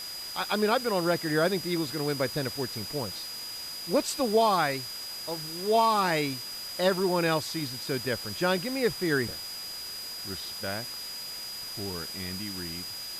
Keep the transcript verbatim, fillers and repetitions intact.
I, I mean, I've been on record here. I think the Eagles are going to win by ten to fourteen points. What's the why of why everyone else sees it so different? John, give me a theory here. Respect for Andy Reid